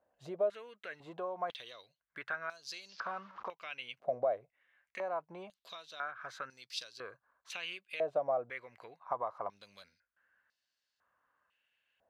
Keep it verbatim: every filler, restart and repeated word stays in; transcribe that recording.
जिबाजौ दाइनजिद' मायथाइयाव बिथाङा जैन खान ककानि फंबाय हेरातनि ख्वाजा हासाननि फिसाजो साहिब ए जामाल बेगमखौ हाबा खालामदोंमोन।